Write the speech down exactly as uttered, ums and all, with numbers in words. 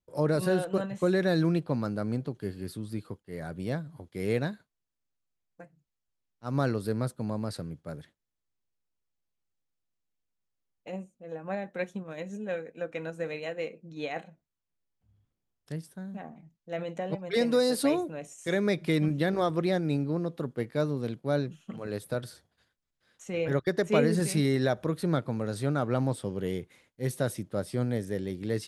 Ahora, ¿sabes No, no cuál, cuál era necesito. el único mandamiento que Jesús dijo que había o que era? Bueno, Ama a los demás como amas a mi padre. es el amor al prójimo, eso es lo, lo que nos debería de guiar. Ahí está. Ah, lamentablemente en Cumpliendo nuestro país eso, no es. créeme que ya no habría ningún otro pecado del cual molestarse. Pero Sí, ¿qué te sí, sí, parece sí. si la próxima conversación hablamos sobre estas situaciones de la iglesia?